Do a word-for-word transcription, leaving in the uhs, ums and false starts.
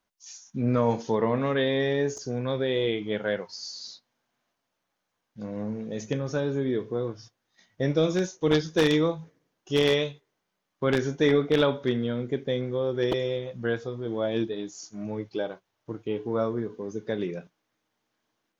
No, For Honor es uno de guerreros. No, es que no sabes de videojuegos. Entonces, por eso te digo que, por eso te digo que la opinión que tengo de Breath of the Wild es muy clara, porque he jugado videojuegos de calidad.